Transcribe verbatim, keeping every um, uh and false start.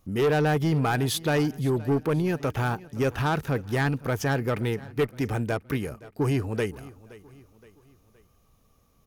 मेरा लागि मानिसलाई यो गोपनीय तथा यथार्थ ज्ञान प्रचार गर्ने व्यक्तिभन्दा प्रिय कोही हुँदैन।